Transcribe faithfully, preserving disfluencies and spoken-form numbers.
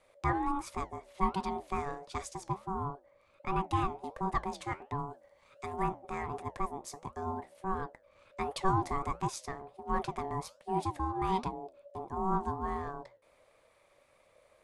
Thumbeling's feather floated and fell just as before, and again he pulled up his trapdoor, and went down into the presence of the old frog, and told her that this time he wanted the most beautiful maiden in all the world.